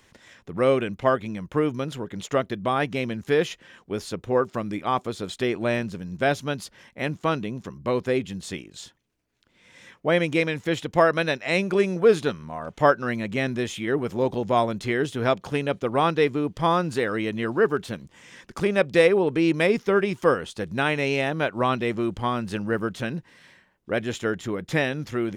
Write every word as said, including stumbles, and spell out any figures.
The road and parking improvements were constructed by Game and Fish with support from the Office of State Lands and Investments and funding from both agencies. Wyoming Game and Fish Department and Angling Wisdom are partnering again this year with local volunteers to help clean up the Rendezvous Ponds area near Riverton. The cleanup day will be May thirty-first at nine a.m. at Rendezvous Ponds in Riverton. Register to attend through